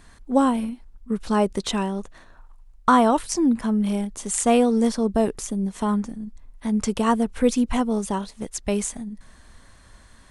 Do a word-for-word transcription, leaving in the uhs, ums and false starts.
"Why," replied the child, "I often come here to sail little boats in the fountain, and to gather pretty pebbles out of its basin."